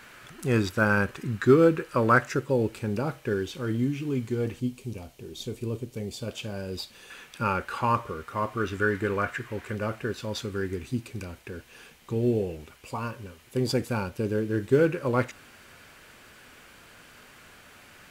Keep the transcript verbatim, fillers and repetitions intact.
is that good electrical conductors are usually good heat conductors. So if you look at things such as uh, copper, copper is a very good electrical conductor. It's also a very good heat conductor. Gold, platinum, things like that. They're, they're, they're good electrical